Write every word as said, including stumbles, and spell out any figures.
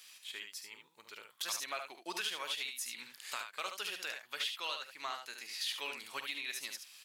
Šejícím? Udr... Přesně, Marku, udržovačejícím. Tak. Protože to je ve škole, taky máte ty školní hodiny, kde si něco